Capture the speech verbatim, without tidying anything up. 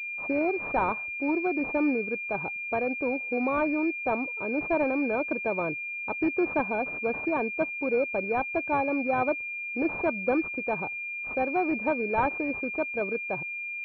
शेर् शाह् पूर्वदिशं निवृत्तः, परन्तु हुमायून् तम् अनुसरणं न कृतवान्, अपि तु सः स्वस्य अन्तःपुरे पर्याप्तकालं यावत् निःशब्दं स्थितः, सर्वविधविलासेषु च प्रवृत्तः।